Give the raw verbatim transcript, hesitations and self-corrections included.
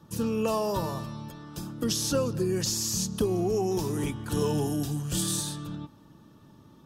The law, or so their story goes.